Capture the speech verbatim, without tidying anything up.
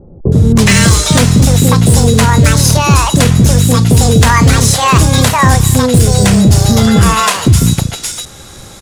sexy for my shirt, so sexy.